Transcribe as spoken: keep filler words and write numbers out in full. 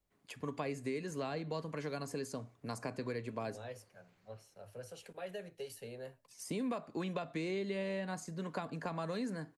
tipo, no país deles lá e botam pra jogar na seleção, nas categorias de base. Demais, cara. Nossa, a França acho que mais deve ter isso aí, né? Sim, o Mbappé, o Mbappé, ele é nascido no, Ca- em Camarões, né?